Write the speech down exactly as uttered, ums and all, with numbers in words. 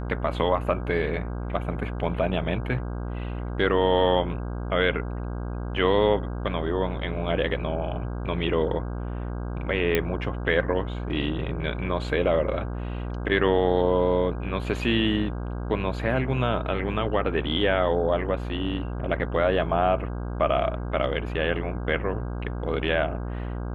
te pasó bastante, bastante espontáneamente. Pero, a ver, yo, bueno, vivo en, en un área que no, no miro eh, muchos perros y no, no sé la verdad. Pero no sé si conoces alguna, alguna guardería o algo así a la que pueda llamar para, para ver si hay algún perro que podría